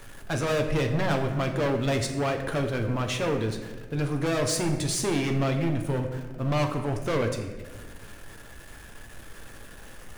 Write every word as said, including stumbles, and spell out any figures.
As I appeared now with my gold-laced white coat over my shoulders, the little girl seemed to see in my uniform a mark of authority.